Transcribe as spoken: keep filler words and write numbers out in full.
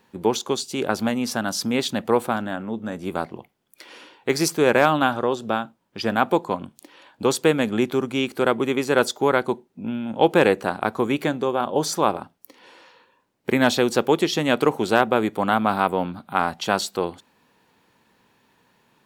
k božskosti a zmení sa na smiešne, profánne a nudné divadlo. Existuje reálna hrozba, že napokon dospieme k liturgii, ktorá bude vyzerať skôr ako mm, opereta, ako víkendová oslava, prinášajúca potešenia, trochu zábavy po námahavom a často